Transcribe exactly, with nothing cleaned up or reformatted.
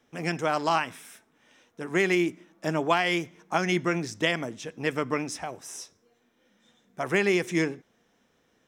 into our life that really, in a way, only brings damage. It never brings health. But really, if you